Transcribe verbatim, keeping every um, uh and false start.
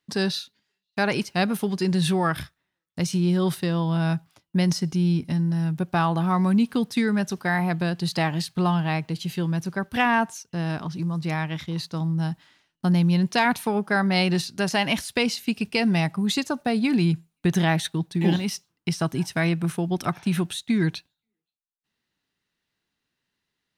Dus zou daar iets hebben, bijvoorbeeld in de zorg. Daar zie je heel veel uh, mensen die een uh, bepaalde harmoniecultuur met elkaar hebben. Dus daar is het belangrijk dat je veel met elkaar praat. Uh, als iemand jarig is, dan, uh, dan neem je een taart voor elkaar mee. Dus daar zijn echt specifieke kenmerken. Hoe zit dat bij jullie bedrijfscultuur? En is, is dat iets waar je bijvoorbeeld actief op stuurt?